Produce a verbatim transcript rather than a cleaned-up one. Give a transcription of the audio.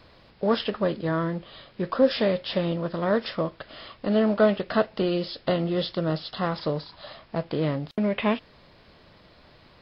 worsted weight yarn, you crochet a chain with a large hook, and then I'm going to cut these and use them as tassels at the end.